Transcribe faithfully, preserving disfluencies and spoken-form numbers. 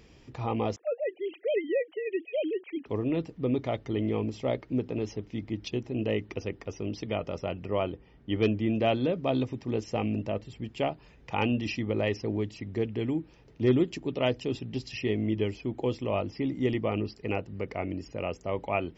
ከሐማስ ጦርነት በመካከለኛው ምስራቅ መጠነ ሰፊ ግጭት እንዳይቀሰቀስም ስጋት አሳድሯል። ይበንዲ እንዳለ ባለፉት ሁለት ሳምንታት ውስጥ ብቻ ከአንድ ሺህ በላይ ሰዎች ሲገደሉ ሌሎች ቁጥራቸው ስድስት ሺህ የሚደርሱ ቆስለዋል ሲል የሊባኖስ ጤና ጥበቃ ሚኒስቴር አስታውቋል።